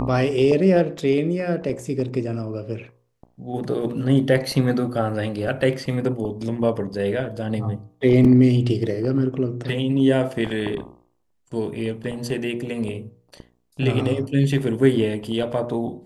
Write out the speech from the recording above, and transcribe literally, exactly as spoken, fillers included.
By air या train या taxi करके जाना होगा फिर? वो तो नहीं, टैक्सी में तो कहाँ जाएंगे यार, टैक्सी में तो बहुत लंबा पड़ जाएगा जाने हाँ, में। ट्रेन में ही ठीक रहेगा मेरे को लगता है। ट्रेन या फिर वो एयरप्लेन से देख लेंगे। लेकिन हाँ। एयरप्लेन से फिर वही है कि आपा तो